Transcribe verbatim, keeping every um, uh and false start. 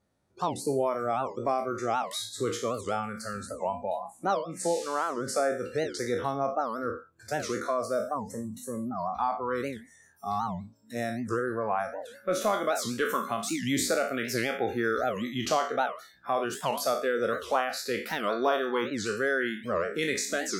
pumps the water out, the bobber drops, switch goes down and turns the pump off. Now I'm floating around inside the pit to get hung up on or potentially cause that pump from, from uh, operating. Um, and very reliable. Let's talk about some different pumps. You set up an example here. Uh, you, you talked about how there's pumps out there that are plastic, kind of lighter weight. These are very right. inexpensive.